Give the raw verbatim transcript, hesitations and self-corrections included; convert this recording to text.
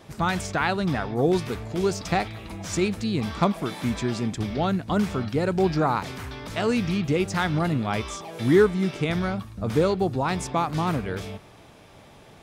Find styling that rolls the coolest tech, safety, and comfort features into one unforgettable drive. L E D daytime running lights, rear view camera, available blind spot monitor,